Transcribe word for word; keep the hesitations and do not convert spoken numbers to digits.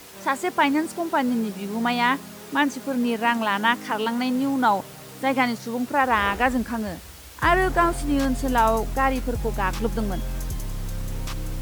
सासे finance कम्पानिनि बिगुमाया मानसिफोरनि रां लाना खारलांनायनि उनाव जायगानि सुबुंफ्रा रागा जोंखाङो आरो गावसिनि ओनसोलाव गारिफोरखौ गाग्लोबदोंमोन।